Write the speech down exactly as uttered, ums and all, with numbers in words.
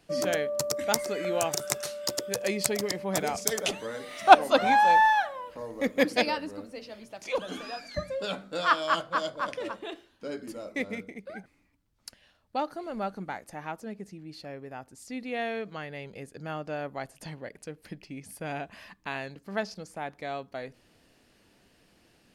Show. That's what you asked. Are you sure you got your forehead out? I didn't say that, bro. That's what you said. I'm staying out of this conversation. I'm staying out of this conversation. Don't do that, man. Welcome and welcome back to How to Make a T V Show Without a Studio. My name is Imelda, writer, director, producer, and professional sad girl, both